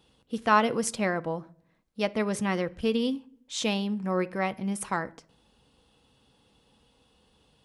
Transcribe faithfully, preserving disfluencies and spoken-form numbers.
He thought it was terrible, yet there was neither pity, shame, nor regret in his heart.